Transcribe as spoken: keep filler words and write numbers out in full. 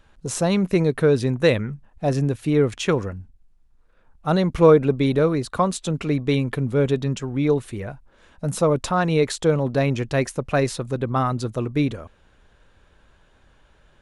the same thing occurs in them as in the fear of children. Unemployed libido is constantly being converted into real fear, and so a tiny external danger takes the place of the demands of the libido.